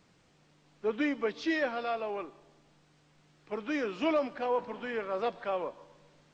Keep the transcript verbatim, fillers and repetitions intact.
د دوی بچي حلالول، پر دوی ظلم کاوه، پر دوی غضب کاوه.